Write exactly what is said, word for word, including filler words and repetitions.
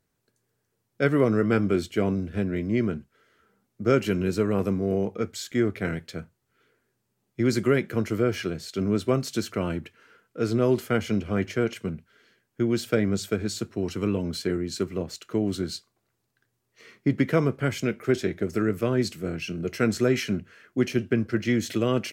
Everyone remembers John Henry Newman. Burgon is a rather more obscure character. He was a great controversialist and was once described as an old-fashioned high churchman who was famous for his support of a long series of lost causes. He'd become a passionate critic of the revised version, the translation which had been produced largely